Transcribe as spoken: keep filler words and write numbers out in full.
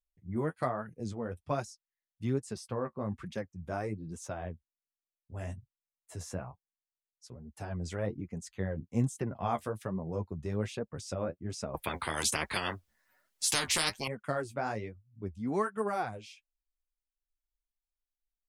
your car is worth. Plus, view its historical and projected value to decide when to sell. So when the time is right, you can secure an instant offer from a local dealership or sell it yourself on cars dot com. Start tracking your car's value with your garage